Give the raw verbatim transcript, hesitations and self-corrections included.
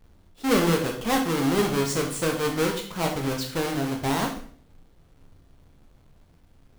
"He'll make a capital mover," said Silverbridge, clapping his friend on the back.